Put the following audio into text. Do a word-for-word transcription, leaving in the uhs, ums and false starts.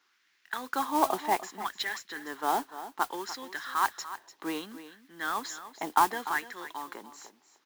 Alcohol affects not just the liver, but also the heart, brain, nerves, and other vital organs.